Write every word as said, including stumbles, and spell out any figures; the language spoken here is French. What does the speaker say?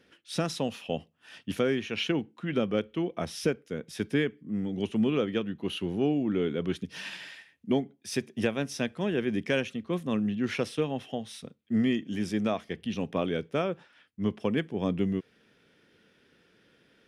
cinq cents francs. Il fallait les chercher au cul d'un bateau à sept. C'était, grosso modo, la guerre du Kosovo ou le, la Bosnie. Donc, il y a vingt-cinq ans, il y avait des kalachnikovs dans le milieu chasseur en France. Mais les énarques à qui j'en parlais à table me prenaient pour un demeuré.